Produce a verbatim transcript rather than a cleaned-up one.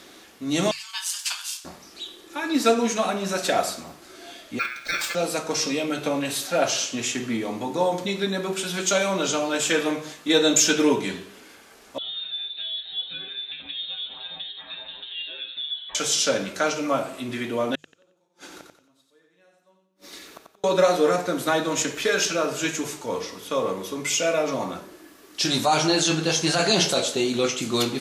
Nie może ani za luźno, ani za ciasno. Jak teraz zakoszujemy, to one strasznie się biją, bo gołąb nigdy nie był przyzwyczajony, że one siedzą jeden przy drugim. Przestrzeni. Każdy ma indywidualne swoje gniazdo. Od razu raptem znajdą się pierwszy raz w życiu w koszu. Co robią? Są przerażone. Czyli ważne jest, żeby też nie zagęszczać tej ilości gołębi.